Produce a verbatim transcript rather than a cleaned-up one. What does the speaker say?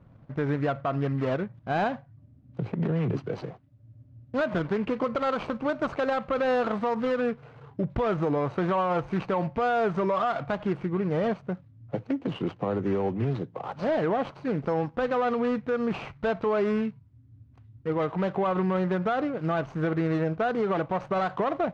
vi attagli ieri? Eh? Perché viene spese? Então, tenho que encontrar a estatueta, se calhar para resolver o puzzle, ou seja, se isto é um puzzle. Ah, tá aqui, a figurinha é esta? I think this was part of the old music box. É, eu acho que sim. Então pega lá no item, espeta aí. E agora, como é que eu abro o meu inventário? Não é preciso abrir o inventário. E agora, posso dar à corda?